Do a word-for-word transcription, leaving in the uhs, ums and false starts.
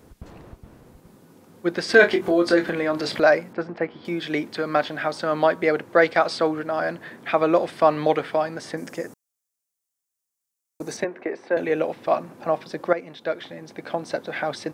With the circuit boards openly on display, it doesn't take a huge leap to imagine how someone might be able to break out soldering iron and have a lot of fun modifying the synth kit. The synth kit is certainly a lot of fun and offers a great introduction into the concept of how synth